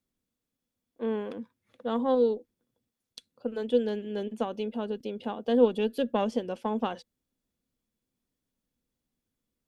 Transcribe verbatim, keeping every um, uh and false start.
嗯，然后可能就能能早订票就订票，但是我觉得最保险的方法是